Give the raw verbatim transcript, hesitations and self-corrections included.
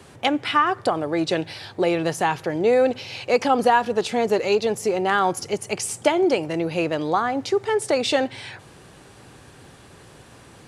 impact on the region later this afternoon. It comes after the transit agency announced it's extending the New Haven line to Penn Station